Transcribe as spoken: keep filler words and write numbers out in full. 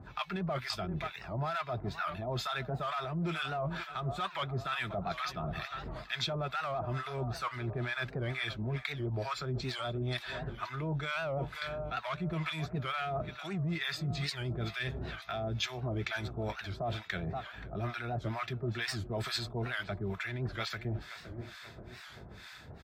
अपने पाकिस्तान के लिए, हमारा पाकिस्तान है और सारे का सारा अल्हम्दुलिल्लाह हम सब पाकिस्तानियों का पाकिस्तान है। इंशाअल्लाह ताला हम लोग सब मिलकर मेहनत करेंगे इस मुल्क के लिए। बहुत सारी चीजें आ रही हैं, हम लोग बाकी कंपनीज की तरह कोई भी ऐसी चीज नहीं करते जो हमारे क्लाइंट्स को डिस्टर्ब करे। अल्हम्दुलिल्लाह मल्टीपल प्लेसेस पे ऑफिसेस खोल रहे हैं ताकि वो ट्रेनिंग्स कर सकें।